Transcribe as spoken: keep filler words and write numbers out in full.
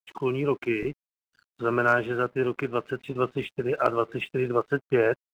školní roky. To znamená, že za ty roky dvacet tři, dvacet čtyři a dvacet čtyři, dvacet pět